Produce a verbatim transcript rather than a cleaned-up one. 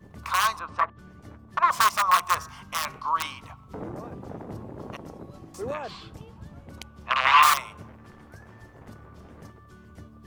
kinds of sex. I'm gonna say something like this, and greed. What? And lying.